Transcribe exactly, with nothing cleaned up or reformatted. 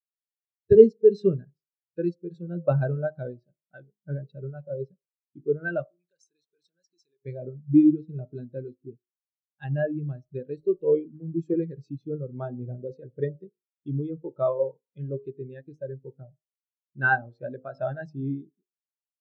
Tres personas, tres personas bajaron la cabeza, agacharon la cabeza y fueron a las únicas tres personas que se le pegaron vidrios en la planta de los pies. A nadie más. De resto, todo el mundo hizo el ejercicio normal, mirando hacia el frente y muy enfocado en lo que tenía que estar enfocado. Nada, o sea, le pasaban así